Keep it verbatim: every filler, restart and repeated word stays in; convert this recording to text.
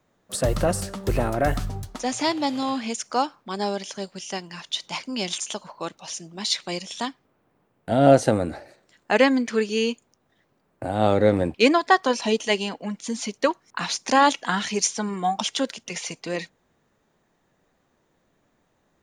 Сайтаас хүлээн аваарай. За сайн байна уу Хеско? Манай урилгыг хүлээн авч дахин ярилцлага өгөхөөр болсонд маш их баярлалаа. Аа сайн байна. Орой минь хүргэе. Аа орой минь. Энэ удаад бол хоёулагийн үндсэн сэдв Австралид анх ирсэн монголчууд гэдэг сэдвээр